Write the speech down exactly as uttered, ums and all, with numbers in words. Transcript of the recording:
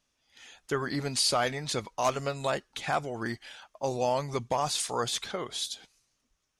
There were even sightings of Ottoman light cavalry along the Bosphorus coast.